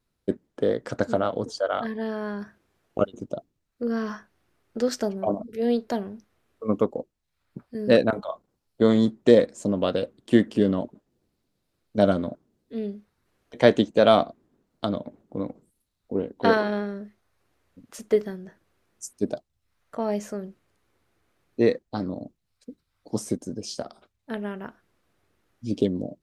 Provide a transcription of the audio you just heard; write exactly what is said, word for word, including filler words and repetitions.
言って、肩から落ちたあらら、割れてた。うわ、どうしたの？あの、病院行ったの？そのとこ。で、うん、なんか、病院行って、その場で、救急の奈良の、うん。帰ってきたら、あの、この、これ、これ、ああ、つってたんだ。つってた。かわいそうに。で、あの、骨折でした。あらら。事件も